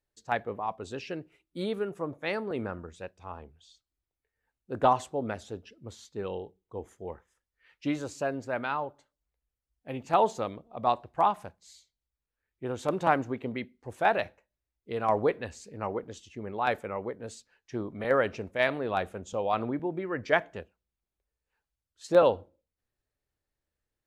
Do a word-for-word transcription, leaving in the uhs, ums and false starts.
type of opposition, even from family members at times, the gospel message must still go forth. Jesus sends them out, and he tells them about the prophets. You know, sometimes we can be prophetic in our witness, in our witness to human life, in our witness to marriage and family life and so on. We will be rejected. Still,